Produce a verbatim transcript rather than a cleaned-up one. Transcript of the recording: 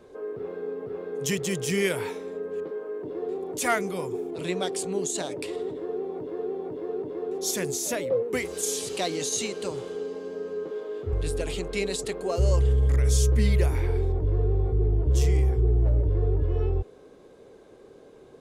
G G G Tango Rimax Musak Sensei Beats Callecito. Desde Argentina hasta Ecuador. Respira.